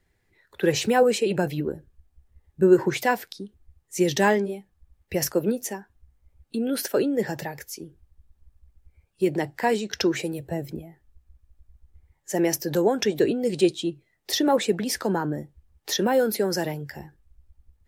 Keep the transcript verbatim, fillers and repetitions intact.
które śmiały się i bawiły. Były huśtawki, zjeżdżalnie, piaskownica i mnóstwo innych atrakcji. Jednak Kazik czuł się niepewnie. Zamiast dołączyć do innych dzieci, trzymał się blisko mamy, trzymając ją za rękę.